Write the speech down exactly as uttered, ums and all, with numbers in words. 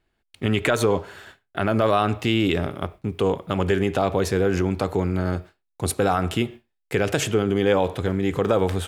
In ogni caso, andando avanti, appunto la modernità poi si è raggiunta con, con Spelunky, che in realtà è uscito nel duemilaotto, che non mi ricordavo fosse